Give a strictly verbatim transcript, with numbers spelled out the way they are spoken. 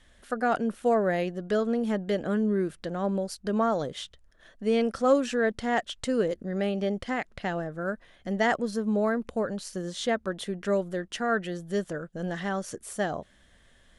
forgotten foray, the building had been unroofed and almost demolished. The enclosure attached to it remained intact, however, and that was of more importance to the shepherds who drove their charges thither than the house itself.